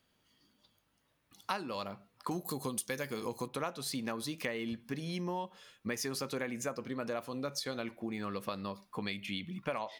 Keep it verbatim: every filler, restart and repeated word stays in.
Allora, comunque aspetta che ho controllato, sì, Nausicaa è il primo, ma essendo stato realizzato prima della fondazione alcuni non lo fanno come i Ghibli, però